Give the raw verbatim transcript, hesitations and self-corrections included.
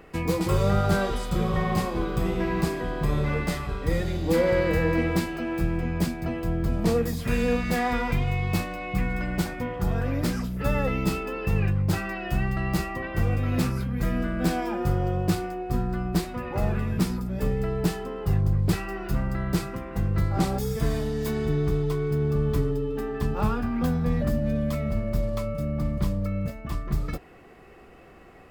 Well, words don't mean much anyway. What is real now? What is fake? What is real now? What is fake? I guess I'm a lingering.